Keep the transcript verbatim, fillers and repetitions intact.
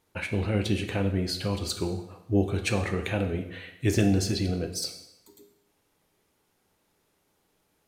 National Heritage Academy's charter school, Walker Charter Academy, is in the city limits.